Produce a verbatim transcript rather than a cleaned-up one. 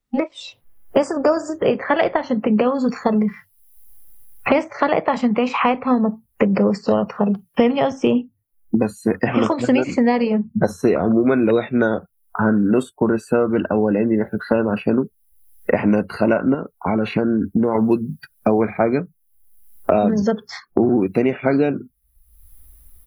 تخلفش. الناس اتجوزت اتخلقت عشان تتجوز وتخلف، في ناس اتخلقت عشان تعيش حياتها وما تتجوزش ولا تخلف. فاهمني قصدي ايه؟ بس في احنا خمسمية فعلا سيناريو. بس عموما لو احنا هنذكر السبب الاولاني اللي احنا اتخلقنا عشانه، احنا اتخلقنا علشان نعبد اول حاجة. آه بالظبط. وتاني حاجة